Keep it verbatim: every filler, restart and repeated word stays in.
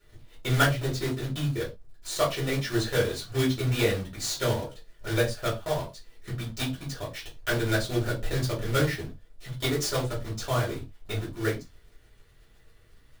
Imaginative and eager, such a nature as hers would in the end be starved unless her heart could be deeply touched and unless all her pent-up emotion could give itself up entirely in the great